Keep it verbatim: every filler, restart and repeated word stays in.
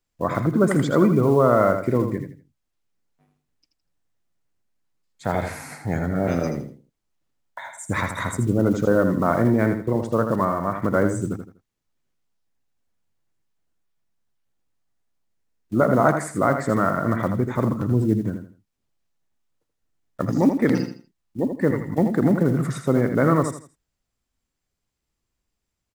وحبيته بس مش قوي، اللي هو كيرة والجن. مش عارف يعني انا حس- حس- حسيت بملل شويه، مع ان يعني بطوله مشتركه مع مع احمد عز. لا بالعكس بالعكس، انا انا حبيت حرب كرموز جدا. ممكن ممكن ممكن ممكن اديله فرصه ثانيه، لان انا